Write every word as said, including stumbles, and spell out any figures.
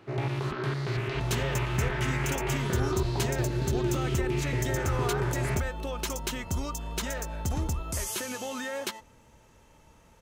Yeah, Toki Toki Hood. Yeah, burada gerçek gero, herkes beton çok iyi good. Yeah, bu ekseni bol yeah.